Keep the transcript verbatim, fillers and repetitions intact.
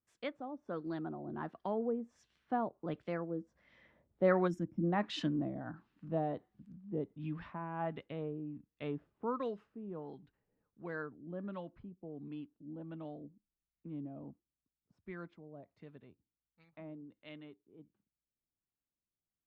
it's also liminal, and I've always felt like there was there was a connection there, that that you had a a fertile field where liminal people meet liminal, you know, spiritual activity, mm-hmm. and and it it